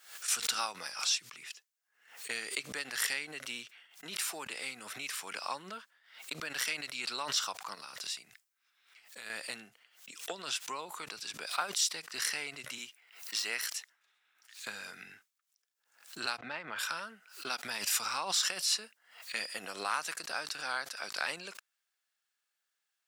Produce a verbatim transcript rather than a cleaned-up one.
vertrouw mij alsjeblieft. Uh, ik ben degene die niet voor de een of niet voor de ander. Ik ben degene die het landschap kan laten zien. Uh, en die honest broker, dat is bij uitstek degene die zegt... Um, laat mij maar gaan, laat mij het verhaal schetsen... Uh, en dan laat ik het uiteraard uiteindelijk...